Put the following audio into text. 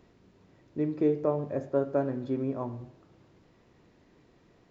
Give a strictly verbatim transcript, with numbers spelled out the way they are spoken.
Lim Kay Tong Esther Tan and Jimmy Ong